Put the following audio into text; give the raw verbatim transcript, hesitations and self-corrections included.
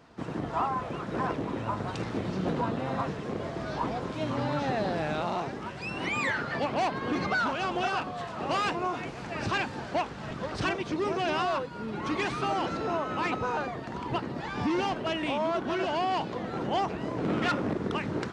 어, 어, 이거 뭐야, 뭐야? 어, 사람, 어, 사람이 죽은 거야. 죽였어. 아이, 불러 빨리. 누구 불러? 어? 야, 아이.